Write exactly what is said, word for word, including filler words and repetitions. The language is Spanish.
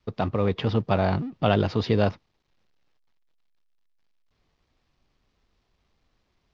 o tan provechoso para, para la sociedad.